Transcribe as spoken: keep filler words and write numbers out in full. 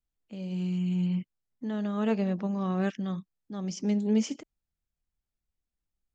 Eh, no, no, ahora que me pongo a ver, no. No, me, hic- me, me hiciste